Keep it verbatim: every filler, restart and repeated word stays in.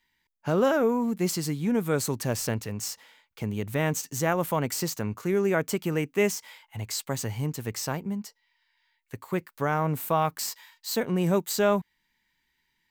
Hello, this is a universal test sentence. Can the advanced xylophonic system clearly articulate this and express a hint of excitement? The quick brown fox certainly hopes so.